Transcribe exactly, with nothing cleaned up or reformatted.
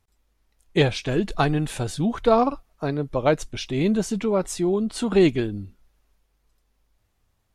Er stellt einen Versuch dar, eine bereits bestehende Situation zu regeln.